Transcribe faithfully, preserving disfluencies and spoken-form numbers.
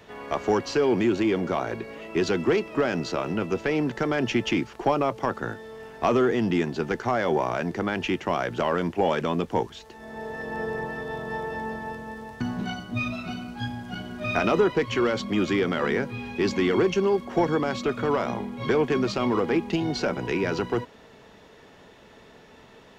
A Fort Sill museum guide, is a great-grandson of the famed Comanche chief, Quanah Parker. Other Indians of the Kiowa and Comanche tribes are employed on the post. Another picturesque museum area is the original Quartermaster Corral, built in the summer of eighteen seventy as a